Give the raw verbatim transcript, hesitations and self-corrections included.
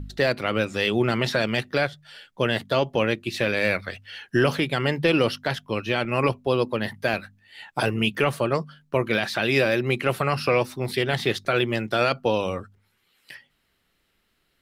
a través de una mesa de mezclas conectado por X L R. Lógicamente los cascos ya no los puedo conectar al micrófono porque la salida del micrófono solo funciona si está alimentada por